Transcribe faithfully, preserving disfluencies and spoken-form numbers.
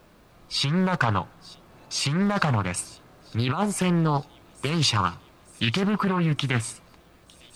新中野、新中野です。にばん線の電車は池袋行きです。